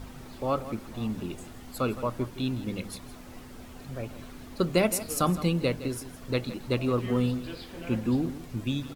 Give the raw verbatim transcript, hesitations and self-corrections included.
for fifteen days, sorry, for fifteen minutes, right? So that's something that is that y- that you are going to do week